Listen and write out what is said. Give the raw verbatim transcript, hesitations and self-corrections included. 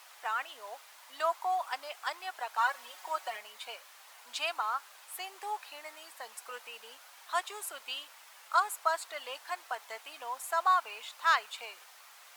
પ્રાણીઓ, લોકો અને અન્ય પ્રકારની કોતરણી છે, જેમાં સિંધુ ખીણની સંસ્કૃતિની હજુ સુધી અસ્પષ્ટ લેખન પદ્ધતિનો સમાવેશ થાય છે.